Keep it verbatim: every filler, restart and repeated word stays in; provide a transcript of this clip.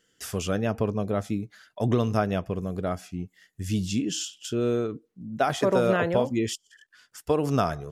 tworzenia pornografii, oglądania pornografii widzisz? Czy da się tę opowieść w porównaniu?